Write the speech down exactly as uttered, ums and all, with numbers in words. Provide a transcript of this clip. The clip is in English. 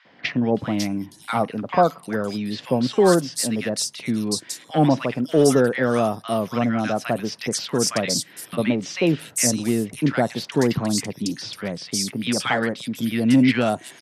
role-playing out in the park where we use foam swords, and they get to almost like an older era of running around outside this fixed sword fighting, but made safe and with interactive storytelling techniques, right? So you can be a pirate, you can be a ninja,